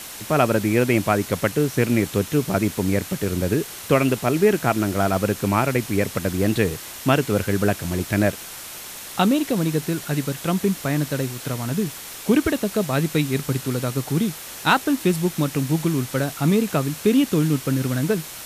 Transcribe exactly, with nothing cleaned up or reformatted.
பாதிப்பால் அவரது இருதயம் பாதிக்கப்பட்டு சிறுநீர் தொற்று பாதிப்பும் ஏற்பட்டிருந்தது. தொடர்ந்து பல்வேறு காரணங்களால் அவருக்கு மாரடைப்பு ஏற்பட்டது என்று மருத்துவர்கள் விளக்கம் அளித்தனர். அமெரிக்க வணிகத்தில் அதிபர் டிரம்பின் பயண தடை உத்தரவானது குறிப்பிடத்தக்க பாதிப்பை ஏற்படுத்தியுள்ளதாக கூறி ஆப்பிள், ஃபேஸ்புக் மற்றும் கூகுள் உட்பட அமெரிக்காவில் பெரிய தொழில்நுட்ப நிறுவனங்கள்